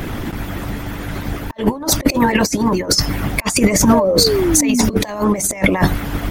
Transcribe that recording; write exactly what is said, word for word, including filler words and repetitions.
Algunos pequeñuelos indios, casi desnudos, se disputaban mecerla.